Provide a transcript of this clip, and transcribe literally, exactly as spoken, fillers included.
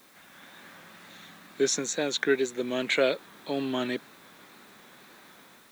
This in Sanskrit is the mantra Om Mani